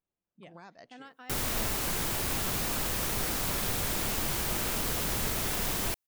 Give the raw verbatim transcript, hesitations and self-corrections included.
yeah. grab at and you. I, I